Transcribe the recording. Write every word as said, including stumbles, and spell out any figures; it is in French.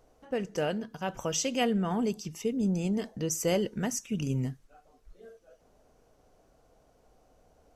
Appleton rapproche également l'équipe féminine de celle masculine.